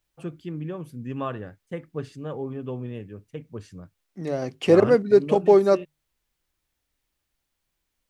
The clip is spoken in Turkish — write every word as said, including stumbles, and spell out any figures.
çok kim biliyor musun? Di Maria. Tek başına oyunu domine ediyor. Tek başına. Ya Yani Kerem'e bile bunların top oynat hepsi